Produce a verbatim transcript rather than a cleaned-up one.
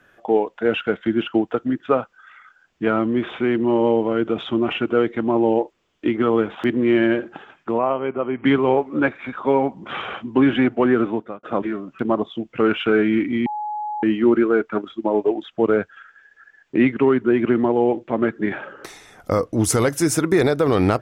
oko teška je fizička utakmica. Ja mislim ovaj, da su naše devojke malo igrale svidnije glave da bi bilo nekako bliži i bolji rezultat, ali se malo su previše i, i, i jurile, trebali su malo da uspore igru i da igraju malo pametnije. U selekciji Srbije nedavno